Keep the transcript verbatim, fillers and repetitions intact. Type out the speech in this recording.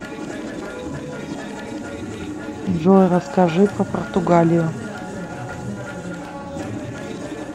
джой расскажи про португалию